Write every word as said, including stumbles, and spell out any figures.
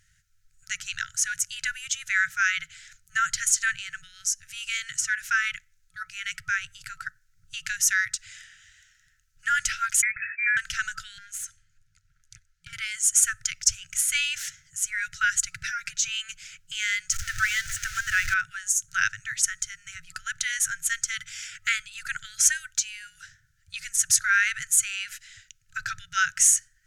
that came out. So it's E W G verified, not tested on animals, vegan, certified organic by Eco EcoCert, non-toxic, non-chemicals. It is septic tank safe, zero plastic packaging, and the brand, the one that I got was lavender scented, and they have eucalyptus unscented, and you can also do, you can subscribe and save a couple bucks